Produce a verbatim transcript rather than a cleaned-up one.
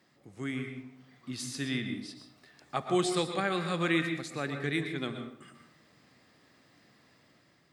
вы исцелились. Апостол Павел говорит в послании к Коринфянам: